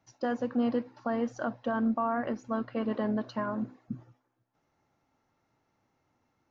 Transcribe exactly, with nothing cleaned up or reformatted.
Its designated place of Dunbar is located in the town.